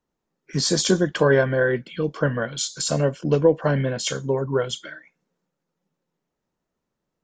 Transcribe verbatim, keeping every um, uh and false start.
His sister Victoria married Neil Primrose, the son of Liberal Prime Minister Lord Rosebery.